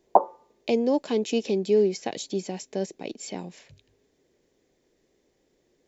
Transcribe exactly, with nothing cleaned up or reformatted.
and no country can deal with such disasters by itself